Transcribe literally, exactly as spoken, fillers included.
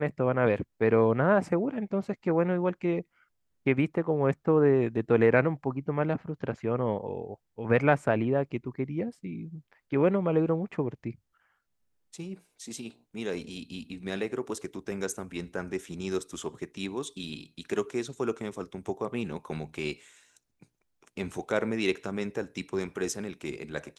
esto van a ver, pero nada segura, entonces qué bueno, igual que, que viste como esto de, de tolerar un poquito más la frustración o, o- o ver la salida que tú querías y qué bueno, me alegro mucho por ti. Sí, sí, sí. Mira, y, y- y me alegro pues que tú tengas también tan definidos tus objetivos y, y creo que eso fue lo que me faltó un poco a mí, ¿no? Como que enfocarme directamente al tipo de empresa en el que, en la que